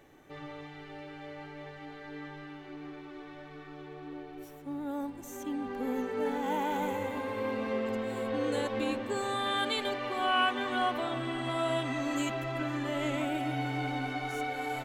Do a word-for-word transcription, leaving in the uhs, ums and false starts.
From a simple act that began in a corner of a lonely place,